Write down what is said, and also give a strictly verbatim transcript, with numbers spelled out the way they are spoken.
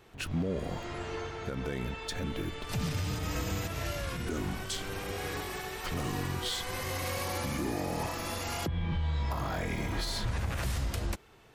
more than they intended. Don't close your eyes.